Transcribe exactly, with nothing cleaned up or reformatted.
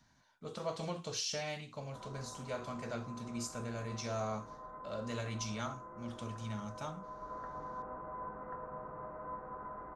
L'ho trovato molto scenico, molto ben studiato anche dal punto di vista della regia, eh, della regia, molto ordinata.